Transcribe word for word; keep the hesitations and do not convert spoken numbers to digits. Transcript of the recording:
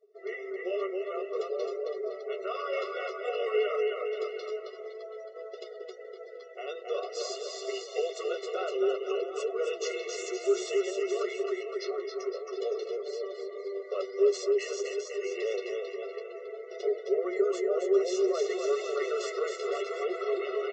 Warriors always strive for greater strength like no